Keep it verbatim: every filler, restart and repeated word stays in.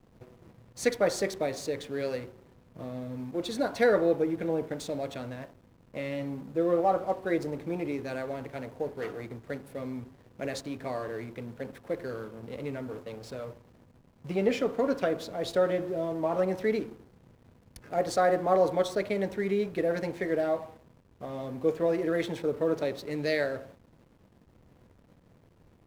six by six by six really, um, which is not terrible, but you can only print so much on that. And there were a lot of upgrades in the community that I wanted to kind of incorporate, where you can print from an S D card, or you can print quicker, or any number of things. So the initial prototypes, I started um, modeling in three D. I decided model as much as I can in three D, get everything figured out, um, go through all the iterations for the prototypes in there.